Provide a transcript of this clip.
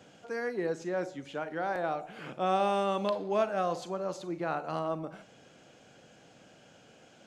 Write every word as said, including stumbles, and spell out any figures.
There, yes, yes, you've shot your eye out. Um, what else? What else do we got? Um,